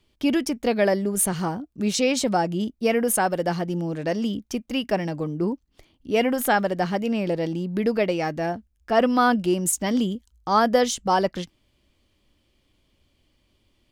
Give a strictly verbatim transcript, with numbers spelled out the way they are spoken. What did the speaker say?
ಕಿರುಚಿತ್ರಗಳಲ್ಲೂ ಸಹ, ವಿಶೇಷವಾಗಿ ಎರಡು ಸಾವಿರದ ಹದಿಮೂರರಲ್ಲಿ ಚಿತ್ರೀಕರಣಗೊಂಡು, ಎರಡು ಸಾವಿರದ ಹದಿನೇಳರಲ್ಲಿ ಬಿಡುಗಡೆಯಾದ ಕರ್ಮ ಗೇಮ್ಸ್‌ನಲ್ಲಿ ಆದರ್ಶ್ ಬಾಲಕೃಷ್ಣ